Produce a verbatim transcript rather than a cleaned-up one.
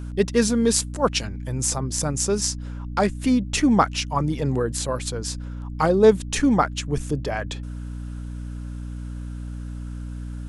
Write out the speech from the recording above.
It is a misfortune in some senses. I feed too much on the inward sources. I live too much with the dead.